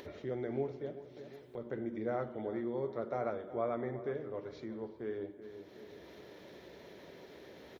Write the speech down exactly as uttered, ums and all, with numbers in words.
región de Murcia, pues permitirá, como digo, tratar adecuadamente los residuos que